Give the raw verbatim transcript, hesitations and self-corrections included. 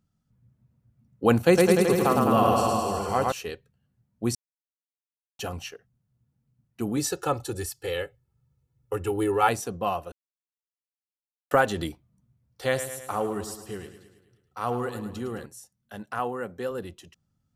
When faced with profound loss or hardship, we juncture. Do we succumb to despair, or do we rise above? Tragedy tests our spirit, our endurance, and our ability to